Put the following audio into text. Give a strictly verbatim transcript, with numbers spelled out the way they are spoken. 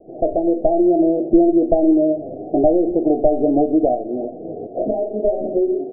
असांजे पाणीअ में पीअण जे पाणी में नवे सैकड़ो पॉइजन मौजूद आहे।